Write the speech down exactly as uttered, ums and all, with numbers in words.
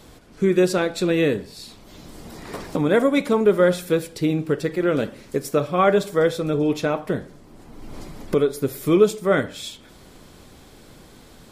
who this actually is. And whenever we come to verse fifteen particularly, it's the hardest verse in the whole chapter. But it's the fullest verse